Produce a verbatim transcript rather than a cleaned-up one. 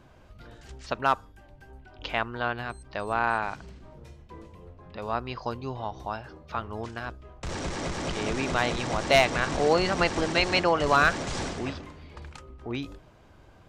สำหรับแคมป์แล้วนะครับแต่ว่าแต่ว่ามีคนอยู่หอคอยฝั่งนู้นนะครับโอเควิ่งมาอย่างนี้หัวแตกนะโอ้ยทำไมปืนไม่ไม่โดนเลยวะอุ้ยอุ้ย